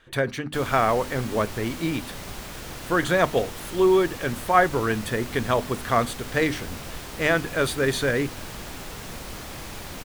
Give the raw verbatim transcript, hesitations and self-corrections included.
attention to how and what they eat. For example, fluid and fiber intake can help with constipation, and as they say,